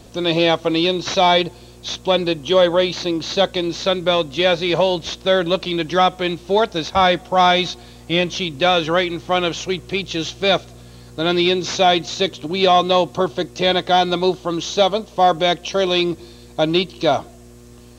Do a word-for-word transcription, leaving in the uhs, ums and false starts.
and a half on the inside. Splendid Joy Racing second. Sunbelt Jazzy holds third, looking to drop in fourth is High Prize, and she does, right in front of Sweet Peaches fifth. Then on the inside sixth, We All Know Perfect Tannic on the move from seventh, far back trailing Anitka.